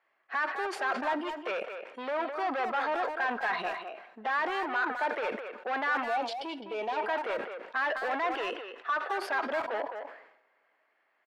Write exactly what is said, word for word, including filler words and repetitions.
ᱦᱟᱹᱠᱩ ᱥᱟᱵ ᱞᱟᱹᱜᱤᱫ ᱛᱮ ᱞᱟᱹᱣᱠᱟᱹ ᱵᱮᱵᱚᱦᱟᱨᱚᱜ ᱠᱟᱱ ᱛᱟᱦᱮᱸ, ᱫᱟᱨᱮ ᱢᱟᱜ ᱠᱟᱛᱮᱫ ᱚᱱᱟ ᱢᱚᱡᱽ ᱴᱷᱤᱠ ᱵᱮᱱᱟᱣ ᱠᱟᱛᱮᱫ ᱟᱨ ᱚᱱᱟᱜᱮ ᱦᱟᱹᱠᱩ ᱥᱟᱵ ᱨᱮᱠᱚ